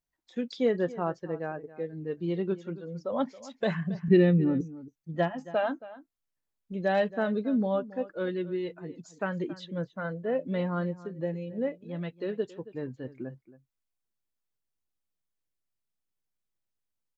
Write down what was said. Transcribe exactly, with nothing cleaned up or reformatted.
Türkiye'de tatile geldiklerinde bir yere götürdüğümüz zaman hiç beğendiremiyoruz. Gidersen, gidersen bir gün muhakkak öyle bir hani içsen de içmesen de meyhanesi deneyimle yemekleri de çok lezzetli.